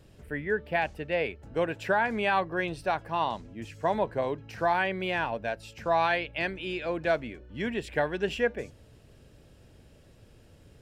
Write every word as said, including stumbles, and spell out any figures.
for your cat today. Go to try meow greens dot com. Use promo code TRYMEOW. That's try M E O W. You discover the shipping.